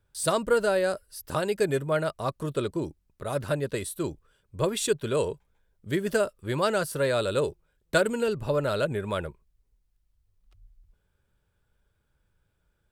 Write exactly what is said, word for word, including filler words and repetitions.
సాంప్రదాయ, స్థానిక నిర్మాణ ఆకృతులకు ప్రాధాన్యత ఇస్తూ భవిష్యత్తులో వివిధ విమానాశ్రయాలలో టెర్మినల్ భవనాల నిర్మాణం